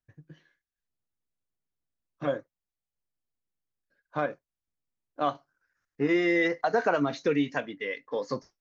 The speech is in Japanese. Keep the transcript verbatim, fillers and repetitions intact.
はい。はい。あ、ええあ、だからまあ一人旅で、こう、外